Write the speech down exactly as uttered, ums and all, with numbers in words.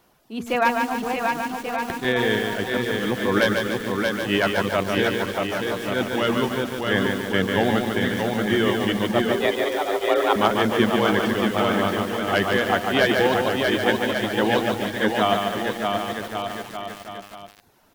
Y se van, y se van, y se van. Eh, hay que resolver los problemas, los problemas y acordarse, y acordarse del pueblo, en cómo metido, y no estar más en tiempo de elección. Hay que, aquí hay votos, aquí hay gente que vota, que está, que está, que está.